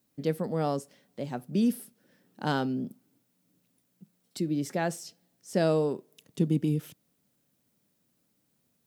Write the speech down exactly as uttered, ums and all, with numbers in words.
different worlds. They have beef um, to be discussed. So to be beefed.